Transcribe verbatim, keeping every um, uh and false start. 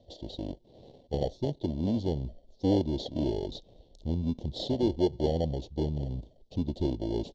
And I think the reason for this is, when you consider what Branham was bringing to the table as